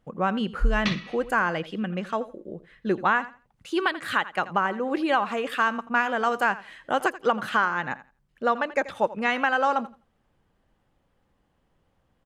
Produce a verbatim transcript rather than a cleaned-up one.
สมมติว่ามีเพื่อนพูดจาอะไรที่มันไม่เข้าหูหรือว่าที่มันขัดกับ value ที่เราให้ค่ามากๆแล้วเราจะเราจะรำคาญอ่ะแล้วมันกระทบง่ายมากแล้วเรา